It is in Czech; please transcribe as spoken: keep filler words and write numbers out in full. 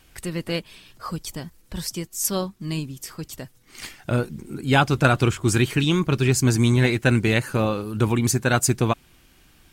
aktivity, choďte. Prostě co nejvíc choďte. Já to teda trošku zrychlím, protože jsme zmínili i ten běh. Dovolím si teda citovat